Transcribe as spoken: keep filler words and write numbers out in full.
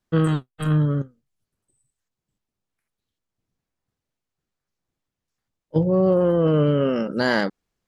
Hmm, hmm. Oh, nah